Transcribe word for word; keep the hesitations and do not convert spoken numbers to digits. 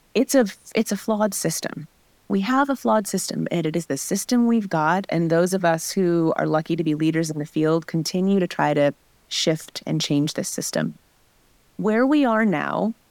it's a it's a flawed system. We have a flawed system, and it is the system we've got. And those of us who are lucky to be leaders in the field continue to try to shift and change this system. Where we are now